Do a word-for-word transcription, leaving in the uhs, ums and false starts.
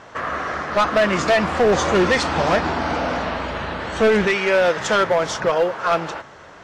That then is then forced through this pipe, through the, uh, the turbine scroll, and